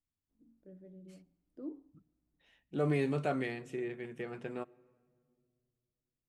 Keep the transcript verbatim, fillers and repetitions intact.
preferiría. ¿Tú? Lo mismo también, sí, definitivamente no.